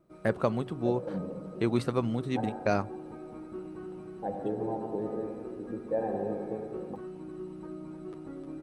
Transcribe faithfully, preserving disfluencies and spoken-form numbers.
Época muito boa. Eu gostava muito de brincar. Aqui uma coisa que, sinceramente,